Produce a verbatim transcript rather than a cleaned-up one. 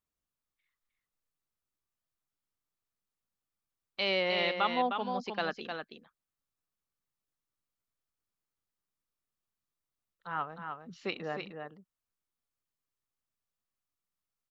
Eh, Eh, vamos con vamos con música música latina. latina. A ver, A ver, sí, sí, dale. dale.